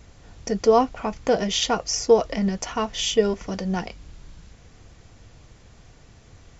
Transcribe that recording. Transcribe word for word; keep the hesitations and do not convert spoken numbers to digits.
the dwarf crafted a sharp sword and a tough shield for the knight